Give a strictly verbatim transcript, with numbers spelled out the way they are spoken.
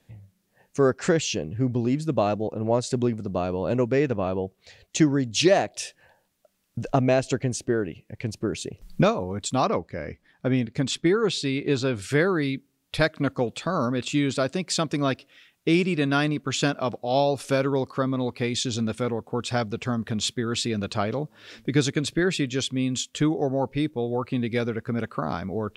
for a Christian who believes the Bible and wants to believe the Bible and obey the Bible to reject a master conspiracy, a conspiracy? No, it's not okay. I mean, conspiracy is a very technical term. It's used, I think, something like eighty to ninety percent of all federal criminal cases in the federal courts have the term conspiracy in the title, because a conspiracy just means two or more people working together to commit a crime, or